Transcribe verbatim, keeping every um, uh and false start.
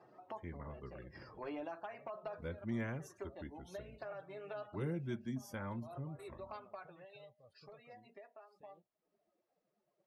came out of the radio. Let me ask, the preacher said, where did these sounds come from?